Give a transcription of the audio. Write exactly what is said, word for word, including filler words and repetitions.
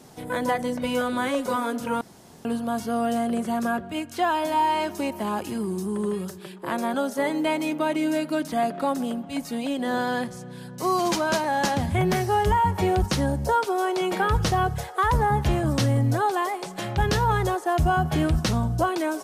and that is beyond my control. Lose my soul anytime I picture life without you, and I don't send anybody we go try come in between us. Ooh, uh, and I go love you till the morning comes up. I love you with no lies, but no one else above you, no one else